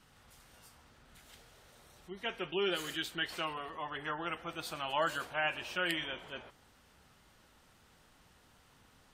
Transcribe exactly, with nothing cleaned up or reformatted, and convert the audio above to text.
We've got the blue that we just mixed over, over here. We're going to put this on a larger pad to show you that, that